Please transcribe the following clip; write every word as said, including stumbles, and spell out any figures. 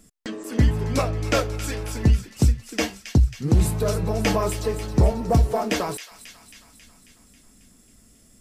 Mister Bombastic, bomba fantastic.